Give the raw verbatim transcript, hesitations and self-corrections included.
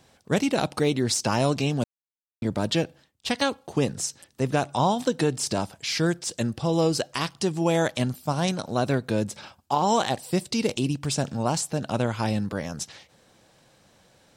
Ready to upgrade your style game with your budget? Check out Quince. They've got all the good stuff, shirts and polos, activewear, and fine leather goods, all at fifty to eighty percent less than other high-end brands.